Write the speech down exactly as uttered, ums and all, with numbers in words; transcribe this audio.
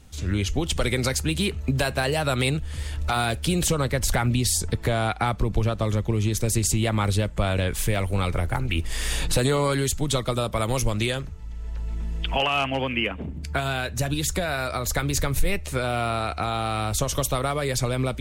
Lluís Puig, perquè ens expliqui detalladament eh, quins són aquests canvis que ha proposat els ecologistes i si hi ha marge per fer algun altre canvi. Senyor Lluís Puig, alcalde de Palamós, bon dia. Hola, molt bon dia. Uh, ja he vist que els canvis que han fet uh, a Sos Costa Brava i a Salvem la